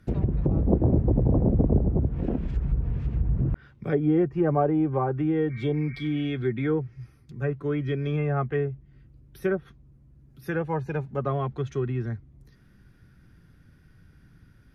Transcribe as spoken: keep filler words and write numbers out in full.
भाई ये थी हमारी वादी जिन की वीडियो। भाई कोई जिन नहीं है यहाँ पे, सिर्फ सिर्फ और सिर्फ बताऊँ आपको स्टोरीज हैं।